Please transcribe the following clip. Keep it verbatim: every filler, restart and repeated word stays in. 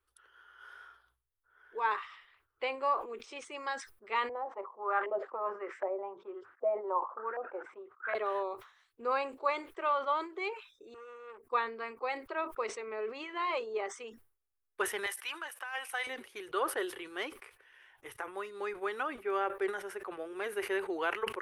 Guau, tengo muchísimas ganas de jugar los juegos de Silent Hill, te lo juro que sí, pero no encuentro dónde y cuando encuentro pues se me olvida y así. Pues en Steam está el Silent Hill dos, el remake. Está muy muy bueno. Yo apenas hace como un mes dejé de jugarlo